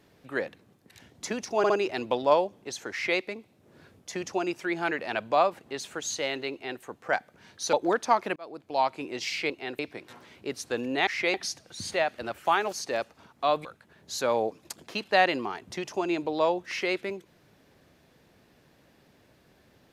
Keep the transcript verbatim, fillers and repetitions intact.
grid. two twenty and below is for shaping. two twenty, three hundred and above is for sanding and for prep. So what we're talking about with blocking is shaping and shaping. It's the next step and the final step of work. So keep that in mind. two twenty and below, shaping.